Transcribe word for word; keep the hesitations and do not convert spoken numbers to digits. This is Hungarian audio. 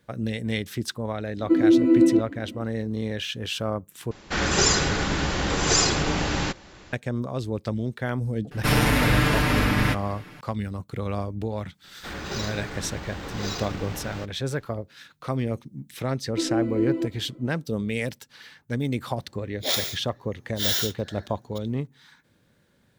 Né- négy fickóval egy lakás, egy pici lakásban élni, és, és a... Nekem az volt a munkám, hogy nekem a kamionokról a bor rekeszeket ilyen targoncával, és ezek a kamionok Franciaországból jöttek, és nem tudom miért, de mindig hatkor jöttek, és akkor kellett őket lepakolni.